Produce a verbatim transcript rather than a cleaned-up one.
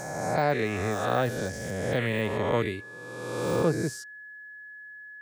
Sadly, his life was terminated body was